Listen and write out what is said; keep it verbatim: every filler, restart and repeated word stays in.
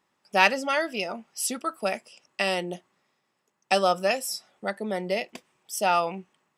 that is my review. Super quick, and I love this. Recommend it. So